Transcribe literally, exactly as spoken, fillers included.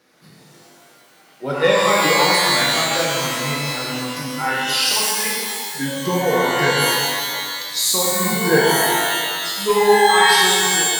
Whatever you ask my Father in my name, I shut the door of death, sudden death, slow action death.